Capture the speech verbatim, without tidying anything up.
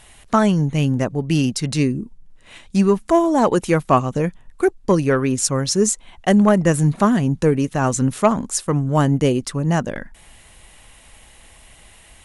fine thing that will be to do. You will fall out with your father, cripple your resources, and one doesn't find thirty thousand francs from one day to another.